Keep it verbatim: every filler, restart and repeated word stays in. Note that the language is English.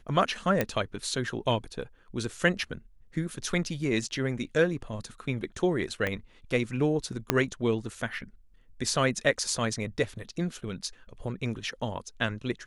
A much higher type of social arbiter was a Frenchman who, for twenty years during the early part of Queen Victoria's reign, gave law to the great world of fashion, besides exercising a definite influence upon English art and literature.